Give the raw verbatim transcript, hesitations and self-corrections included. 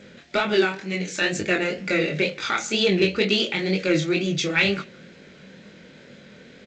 bubble up, and then it starts to kind of go a bit pussy and liquidy, and then it goes really dry.